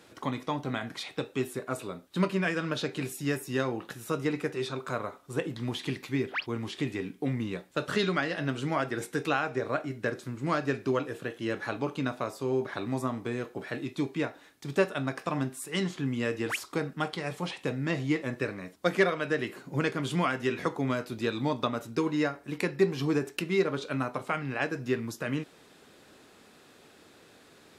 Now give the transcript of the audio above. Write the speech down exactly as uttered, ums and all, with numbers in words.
تكونيكطون وانت ما عندكش حتى بيسي اصلا. ثم كاين ايضا المشاكل السياسيه والاقتصاديه اللي كتعيشها القاره، زائد المشكل الكبير هو المشكل ديال الاميه. فتخيلوا معايا ان مجموعه ديال الاستطلاعات ديال الراي دارت في مجموعه ديال الدول الافريقيه بحال بوركينا فاسو، بحال موزمبيق، وبحال اثيوبيا، تبتات ان اكثر من تسعين بالمئة ديال السكان ما كيعرفوش حتى ما هي الانترنت. ولكن رغم ذلك هناك مجموعه ديال الحكومات وديال المنظمات الدوليه اللي كدير مجهودات كبيره باش انها ترفع من العدد ديال المستعملين